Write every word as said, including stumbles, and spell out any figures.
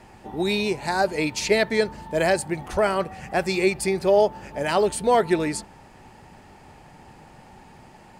We have a champion that has been crowned at the eighteenth hole, and Alex Margulies